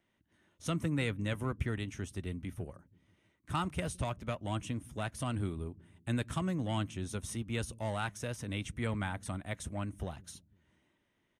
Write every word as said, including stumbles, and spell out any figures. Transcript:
something they have never appeared interested in before. Comcast talked about launching Flex on Hulu and the coming launches of C B S All Access and H B O Max on X one Flex.